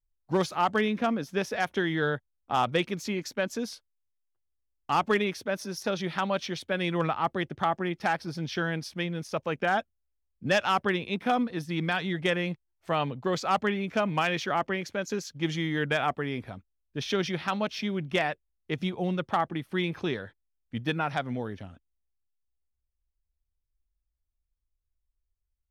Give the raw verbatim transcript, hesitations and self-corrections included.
Gross operating income, is this after your uh, vacancy expenses? Operating expenses tells you how much you're spending in order to operate the property, taxes, insurance, maintenance, stuff like that. Net operating income is the amount you're getting from gross operating income minus your operating expenses, gives you your net operating income. This shows you how much you would get if you own the property free and clear, if you did not have a mortgage on it.